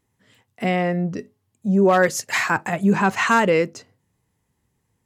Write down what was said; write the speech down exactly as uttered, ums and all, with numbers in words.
and you are you have had it